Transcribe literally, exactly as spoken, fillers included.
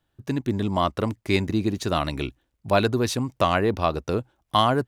ത്തിന് പിന്നിൽ മാത്രം കേന്ദ്രീകരിച്ചതാണെങ്കിൽ, വലതുവശം താഴെഭാഗത്ത് ആഴത്തിൽ